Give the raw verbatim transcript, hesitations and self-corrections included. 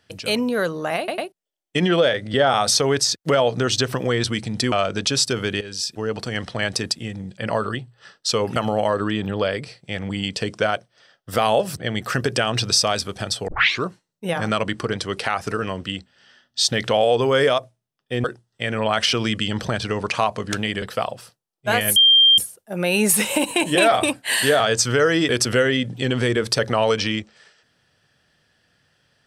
In your leg? In your leg, yeah. So it's, well, there's different ways we can do it. Uh, the gist of it is we're able to implant it in an artery, so femoral artery in your leg, and we take that valve and we crimp it down to the size of a pencil eraser. Yeah. And that'll be put into a catheter and it'll be snaked all the way up in, and it'll actually be implanted over top of your native valve. That's and amazing. yeah. Yeah. It's very, it's a very innovative technology.